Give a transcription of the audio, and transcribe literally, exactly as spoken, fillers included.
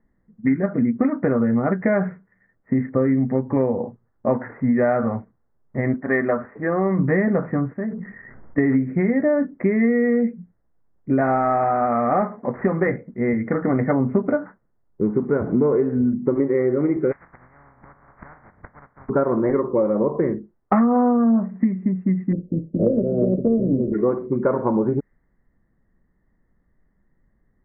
Vi la película, pero de marcas sí estoy un poco oxidado. Entre la opción B y la opción C, te dijera que la A, opción B, eh, creo que manejaba un Supra. El Supra, no, el Domi- eh, Dominic Toretto, un carro negro cuadradote. Ah, sí, sí, sí, sí, sí, sí. Ah, es un carro famosísimo.